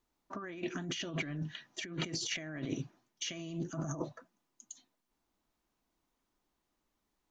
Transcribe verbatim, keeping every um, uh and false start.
operate on children through his charity, Chain of Hope.